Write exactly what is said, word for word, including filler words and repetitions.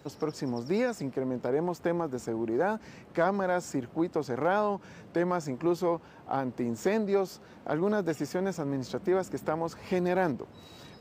Los próximos días incrementaremos temas de seguridad, cámaras, circuito cerrado, temas incluso antiincendios, algunas decisiones administrativas que estamos generando.